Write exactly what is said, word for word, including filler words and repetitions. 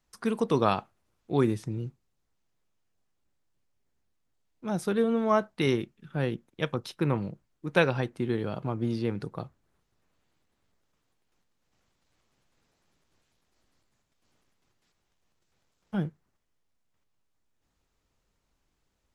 作ることが多いですね。まあ、それもあって、はい。やっぱ聞くのも、歌が入っているよりは、まあ、ビージーエム とか。はい。